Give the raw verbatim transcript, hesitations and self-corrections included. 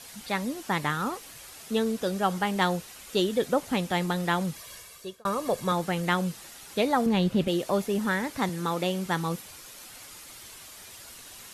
trắng và đỏ. Nhưng tượng rồng ban đầu chỉ được đúc hoàn toàn bằng đồng, chỉ có một màu vàng đồng, để lâu ngày thì bị oxy hóa thành màu đen và màu